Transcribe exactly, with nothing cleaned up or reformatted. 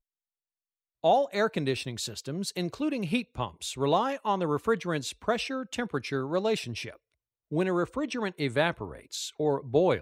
All air conditioning systems, including heat pumps, rely on the refrigerant's pressure-temperature relationship. When a refrigerant evaporates or boils,